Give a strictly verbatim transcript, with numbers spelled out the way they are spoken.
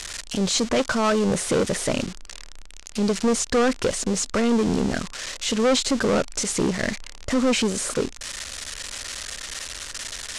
And should they call, you must say the same. And if Miss Dorcas, Miss Brandon, you know, should wish to go up to see her, tell her she's asleep.